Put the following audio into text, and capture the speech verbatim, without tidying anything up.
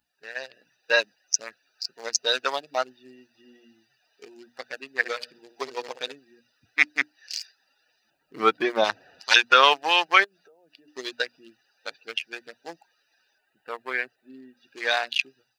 É, sério, sabe? Você começa a dar uma animada de, de eu ir pra academia. Agora acho que vou correr pra academia. Vou treinar. Mas então eu vou, vou então aqui aproveitar que acho que vai chover daqui a pouco. Então eu vou antes de, de pegar a chuva.